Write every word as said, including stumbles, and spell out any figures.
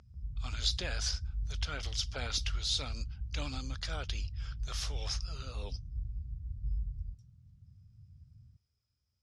On his death, the titles passed to his son Donogh MacCarthy, the fourth Earl.